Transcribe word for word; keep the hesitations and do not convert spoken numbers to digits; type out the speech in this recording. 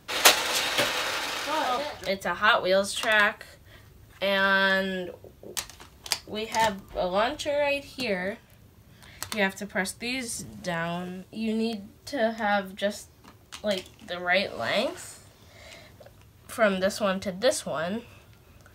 Oh, it's a Hot Wheels track, and we have a launcher right here. You have to press these down. You need to have just like the right length from this one to this one.